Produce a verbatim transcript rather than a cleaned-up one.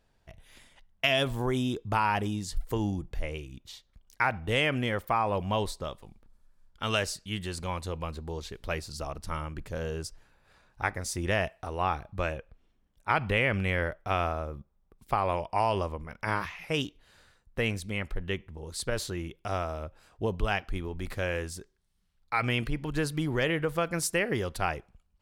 everybody's food page. I damn near follow most of them. Unless you're just going to a bunch of bullshit places all the time, because I can see that a lot. But I damn near uh, follow all of them. And I hate things being predictable, especially uh, with black people, because, I mean, people just be ready to fucking stereotype.